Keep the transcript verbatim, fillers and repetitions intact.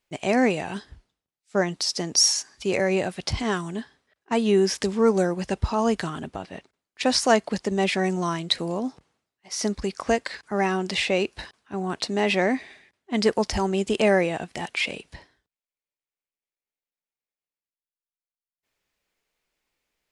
The area, for instance, the area of a town, I use the ruler with a polygon above it. Just like with the measuring line tool, I simply click around the shape I want to measure, and it will tell me the area of that shape.